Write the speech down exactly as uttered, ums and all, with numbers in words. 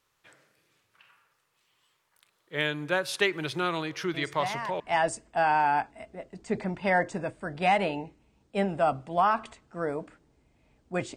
And that statement is not only true of the Apostle Paul. As uh, to compare to the forgetting in the blocked group, which